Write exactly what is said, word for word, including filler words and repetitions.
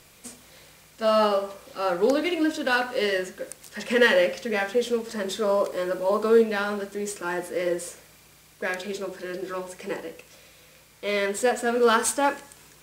The uh, roller getting lifted up is kinetic to gravitational potential, and the ball going down the three slides is gravitational potential to kinetic. And step seven, the last step,